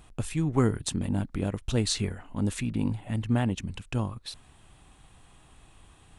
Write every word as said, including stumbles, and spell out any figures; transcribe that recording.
A few words may not be out of place here on the feeding and management of dogs.